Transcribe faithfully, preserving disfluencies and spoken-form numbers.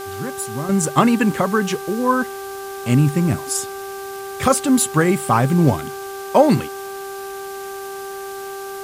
drips, runs, uneven coverage, or anything else. Custom Spray five in one. Only